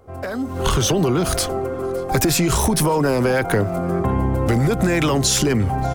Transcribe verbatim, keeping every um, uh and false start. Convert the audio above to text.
En gezonde lucht. Het is hier goed wonen en werken. Benut Nederland slim.